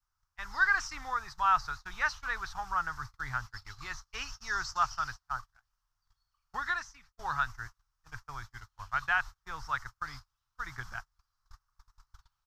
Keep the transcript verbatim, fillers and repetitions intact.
And we're going to see more of these milestones. So yesterday was home run number three hundred here. He has eight years left on his contract. We're going to see four hundred in a Phillies uniform. That feels like a pretty, pretty good bet.